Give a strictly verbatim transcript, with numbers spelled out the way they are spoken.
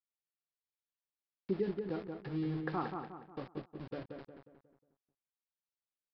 He just got a new car.